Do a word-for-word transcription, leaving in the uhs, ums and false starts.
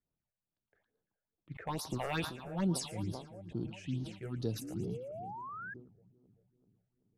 Because life wants you to achieve your destiny.